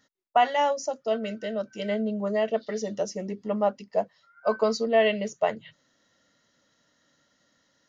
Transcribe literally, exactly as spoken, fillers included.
Palaos actualmente no tiene ninguna representación diplomática o consular en España.